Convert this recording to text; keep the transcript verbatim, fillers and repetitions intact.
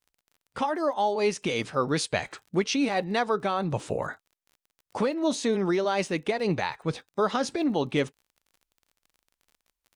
Carter always gave her respect, which she had never gotten before. Quinn will soon realize that getting back with her husband will give